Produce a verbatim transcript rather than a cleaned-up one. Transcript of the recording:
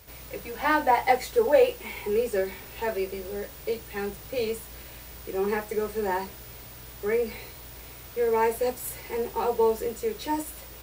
if you have that extra weight, and these are heavy, these are eight pounds a piece, you don't have to go for that. Bring your biceps and elbows into your chest